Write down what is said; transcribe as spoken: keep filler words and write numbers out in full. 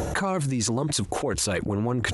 Carve these lumps of quartzite when one